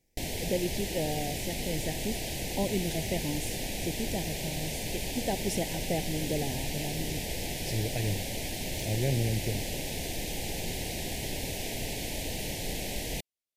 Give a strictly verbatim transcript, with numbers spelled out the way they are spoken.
D'habitude, euh, certains artistes ont une référence. C'est qui ta référence? Qui t'a poussé à faire même de la, de la musique? C'est Ariane. Ariane Moulin-Thiem.